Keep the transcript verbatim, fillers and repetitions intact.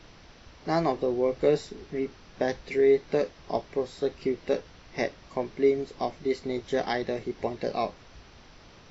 None of the workers repatriated or prosecuted had complaints of this nature either, he pointed out.